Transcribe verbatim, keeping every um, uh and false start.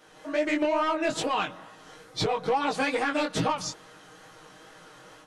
Maybe more on this one. So Glasvig have the toughs.